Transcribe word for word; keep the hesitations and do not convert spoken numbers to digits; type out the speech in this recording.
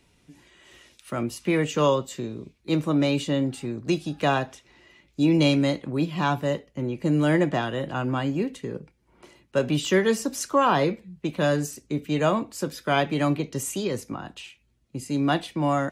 from spiritual to inflammation to leaky gut, you name it, we have it, and you can learn about it on my YouTube. But be sure to subscribe, because if you don't subscribe, you don't get to see as much. You see much more